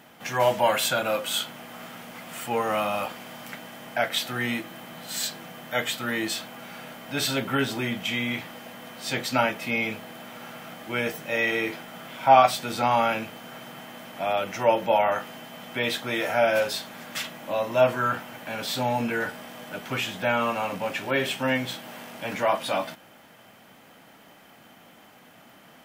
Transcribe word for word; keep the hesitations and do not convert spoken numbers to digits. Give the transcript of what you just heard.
drawbar setups for uh, X three X threes. This is a Grizzly G six nineteen with a Haas design uh, drawbar. Basically, it has a lever and a cylinder that pushes down on a bunch of wave springs and drops out.